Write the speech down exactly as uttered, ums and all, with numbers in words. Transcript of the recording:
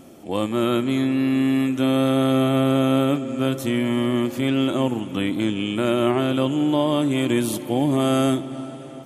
وما من دابة في الأرض إلا على الله رزقها